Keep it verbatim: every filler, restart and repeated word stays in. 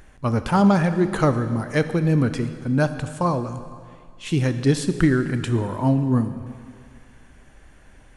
By the time I had recovered my equanimity enough to follow, she had disappeared into her own room.